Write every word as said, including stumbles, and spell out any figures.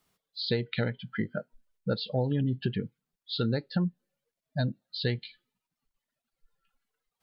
save character prefab. That's all you need to do. Select him and say